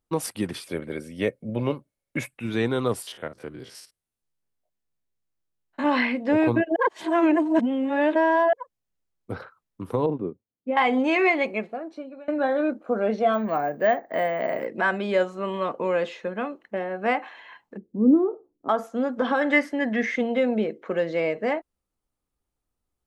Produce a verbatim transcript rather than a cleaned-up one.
nasıl geliştirebiliriz? Ye- bunun üst düzeyine nasıl çıkartabiliriz? Ay O konu duygulandım. ne oldu? Ya niye böyle girdim? Çünkü benim böyle bir projem vardı. Ee, ben bir yazılımla uğraşıyorum Ee, ve bunu aslında daha öncesinde düşündüğüm bir projeydi.